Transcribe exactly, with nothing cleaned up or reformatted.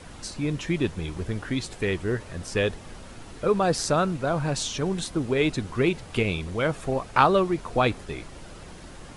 He entreated me with increased favour, and said, O my son, thou hast shown us the way to great gain, wherefore Allah requite thee.